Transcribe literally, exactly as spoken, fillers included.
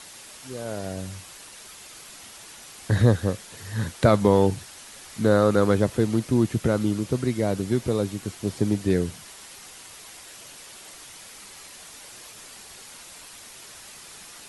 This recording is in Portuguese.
Ah, tá bom. Não, não, mas já foi muito útil pra mim. Muito obrigado, viu, pelas dicas que você me deu.